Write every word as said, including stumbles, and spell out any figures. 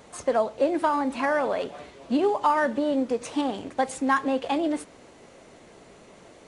hospital involuntarily, you are being detained. Let's not make any mistakes.